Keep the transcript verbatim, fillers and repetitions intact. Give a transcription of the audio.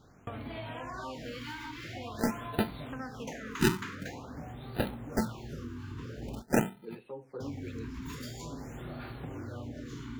Eles são francos, né?